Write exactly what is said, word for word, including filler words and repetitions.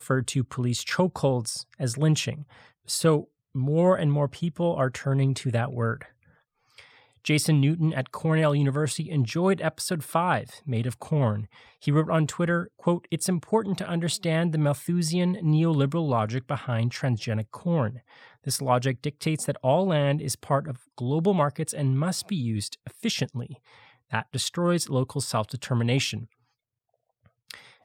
referred to police chokeholds as lynching. So more and more people are turning to that word. Jason Newton at Cornell University enjoyed episode five, Made of Corn. He wrote on Twitter, quote, "It's important to understand the Malthusian neoliberal logic behind transgenic corn. This logic dictates that all land is part of global markets and must be used efficiently. That destroys local self-determination."